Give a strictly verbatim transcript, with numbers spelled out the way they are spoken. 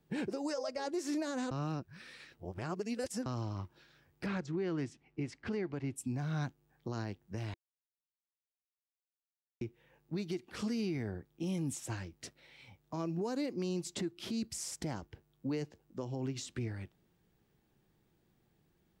The will of God, this is not how, uh, well, I believe that's, uh, God's will is, is clear, but it's not like that. We get clear insight on what it means to keep step with the Holy Spirit.